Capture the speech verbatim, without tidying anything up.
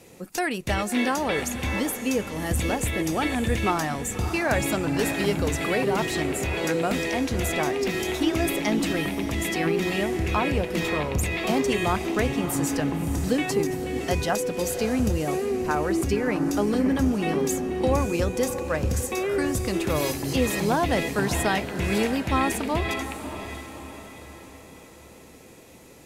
With thirty thousand dollars, this vehicle has less than one hundred miles. Here are some of this vehicle's great options: remote engine start, keyless entry, steering wheel audio controls, anti-lock braking system, Bluetooth, adjustable steering wheel, power steering, aluminum wheels, four-wheel disc brakes, cruise control. Is love at first sight really possible?